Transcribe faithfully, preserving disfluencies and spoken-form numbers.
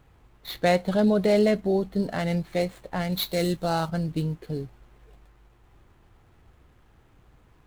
Spätere Modelle boten einen fest einstellbaren Winkel.